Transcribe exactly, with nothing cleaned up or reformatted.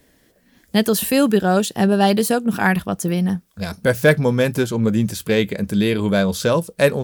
Net als veel bureaus hebben wij dus ook nog aardig wat te winnen. Ja, perfect moment dus om Nadine te spreken en te leren hoe wij onszelf en